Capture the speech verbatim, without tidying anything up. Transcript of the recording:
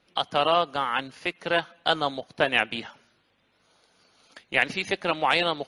أتراجع عن فكرة أنا مقتنع بيها. يعني في فكرة معينة